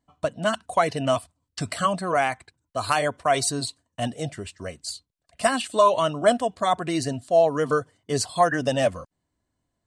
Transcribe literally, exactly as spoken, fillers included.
but not quite enough to counteract the higher prices and interest rates. Cash flow on rental properties in Fall River is harder than ever.